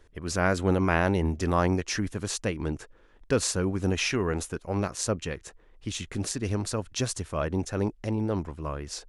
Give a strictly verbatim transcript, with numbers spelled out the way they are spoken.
It was as when a man, in denying the truth of a statement, does so with an assurance that on that subject he should consider himself justified in telling any number of lies.